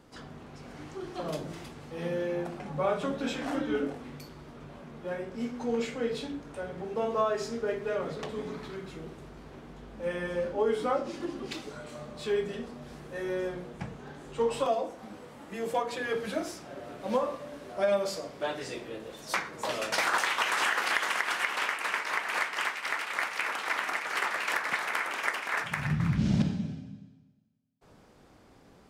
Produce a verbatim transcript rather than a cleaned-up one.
Tamam. Ee, ben çok teşekkür ediyorum. Yani ilk konuşma için yani bundan daha iyisini bekleyemezsin. Too good to be true. Ee, o yüzden şey değil. Ee, çok sağ ol. Bir ufak şey yapacağız ama ayağına sağ ol. Ben teşekkür ederim. Sağ ol.